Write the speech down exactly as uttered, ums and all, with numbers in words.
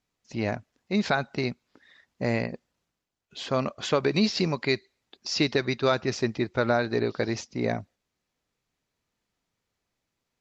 Yeah. Infatti eh, sono, so benissimo che siete abituati a sentir parlare dell'Eucaristia.